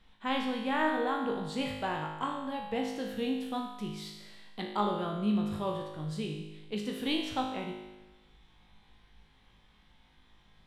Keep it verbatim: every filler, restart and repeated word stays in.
Hij is al jarenlang de onzichtbare allerbeste vriend van Ties. En alhoewel niemand Goos het kan zien, is de vriendschap er